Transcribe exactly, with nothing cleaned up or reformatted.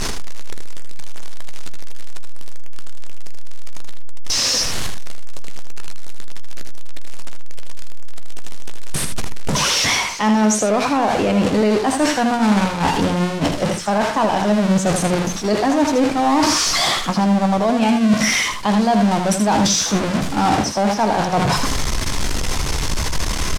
انا بصراحه يعني للاسف انا يعني اتفرجت على اغلب المسلسلات للاسف. ليه؟ طبعا عشان رمضان يعني اغلبها، بس لا مش كلها، اه اتفرجت على اغلبها.